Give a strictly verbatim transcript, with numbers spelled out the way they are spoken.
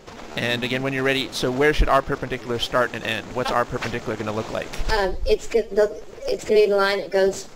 And again, when you're ready, so where should our perpendicular start and end? What's our perpendicular going to look like? Um, it's good. The, it's going to be the line that goes